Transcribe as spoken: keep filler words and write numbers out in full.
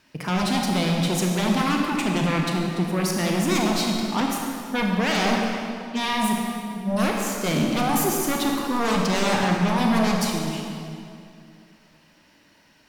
Ecology Today, and she's a regular contributor to Divorce Magazine. She likes her brand is nesting, and this is such a cool idea. I really wanted to